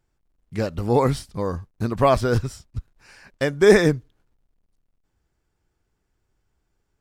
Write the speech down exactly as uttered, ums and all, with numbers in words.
got divorced or in the process. And then